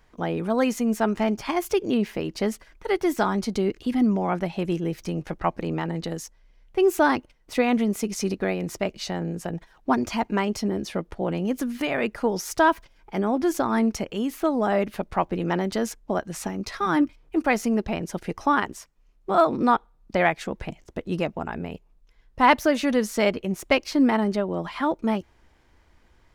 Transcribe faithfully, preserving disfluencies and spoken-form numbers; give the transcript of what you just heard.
releasing some fantastic new features that are designed to do even more of the heavy lifting for property managers. Things like three hundred sixty degree inspections and one-tap maintenance reporting. It's very cool stuff and all designed to ease the load for property managers while at the same time impressing the pants off your clients. Well, not their actual pants, but you get what I mean. Perhaps I should have said Inspection Manager will help make